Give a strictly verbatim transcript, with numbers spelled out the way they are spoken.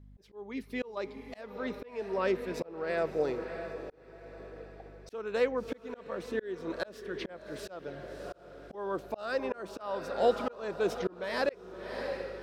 where we feel like everything in life is unraveling. So today we're picking up our series in Esther chapter seven, where we're finding ourselves ultimately at this dramatic